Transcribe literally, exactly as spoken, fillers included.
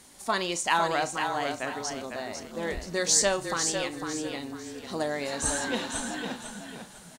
funniest hour funniest of my hour life of every, my single life every single day. They're, they're, they're so they're funny so and funny and hilarious.